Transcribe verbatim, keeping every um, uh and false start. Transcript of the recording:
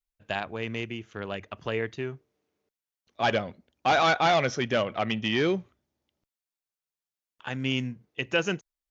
that way maybe for like a play or two? I don't. I, I, I honestly don't. I mean, do you? I mean, it doesn't